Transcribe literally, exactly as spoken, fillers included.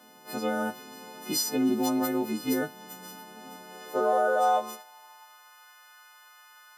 Cause uh, he's gonna be going right over here for our um